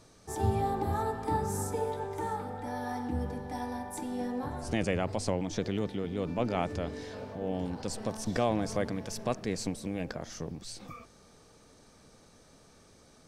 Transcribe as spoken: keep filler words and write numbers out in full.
Sniedzēju tā pasaule man šeit ir ļoti, ļoti, ļoti bagāta, un tas pats galvenais, laikam, ir tas patiesums un vienkāršums.